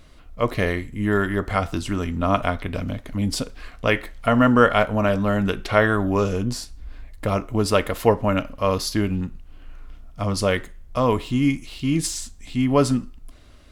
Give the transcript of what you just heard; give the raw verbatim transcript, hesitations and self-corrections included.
okay, your your path is really not academic. I mean, so, like I remember I, when I learned that Tiger Woods got was like a four point oh student, I was like, oh, he he's he wasn't